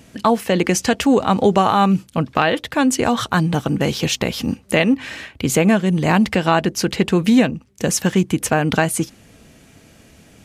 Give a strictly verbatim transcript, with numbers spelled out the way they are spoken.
auffälliges Tattoo am Oberarm. Und bald kann sie auch anderen welche stechen. Denn die Sängerin lernt gerade zu tätowieren. Das verriet die zweiunddreißig